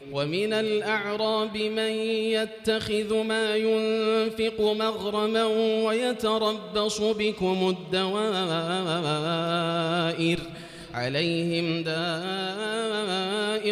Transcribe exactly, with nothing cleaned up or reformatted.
ومن الأعراب من يتخذ ما ينفق مغرما ويتربص بكم الدوائر عليهم دائر